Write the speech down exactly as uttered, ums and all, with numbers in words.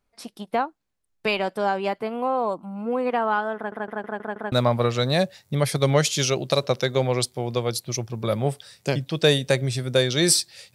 chiquita, pero todavía tengo muy grabado el re, re, re, re, re, re. Mam wrażenie, nie ma świadomości, że utrata tego może spowodować dużo problemów. Tak. I tutaj tak mi się wydaje, że jest